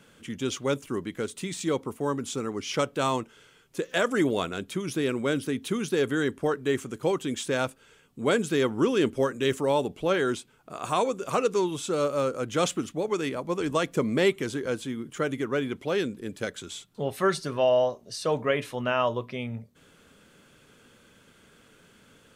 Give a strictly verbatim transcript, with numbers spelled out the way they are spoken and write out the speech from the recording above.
you just went through, because T C O Performance Center was shut down to everyone on Tuesday and Wednesday. Tuesday, a very important day for the coaching staff. Wednesday, a really important day for all the players. Uh, how how did those uh, adjustments, what were they what were they like to make as, as you tried to get ready to play in, in Texas? Well, first of all, so grateful now looking